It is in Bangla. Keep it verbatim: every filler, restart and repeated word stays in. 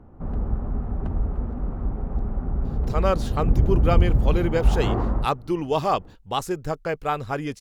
থানার শান্তিপুর গ্রামের ফলের ব্যবসায়ী আব্দুল ওয়াহাব বাসের ধাক্কায় প্রাণ হারিয়েছেন।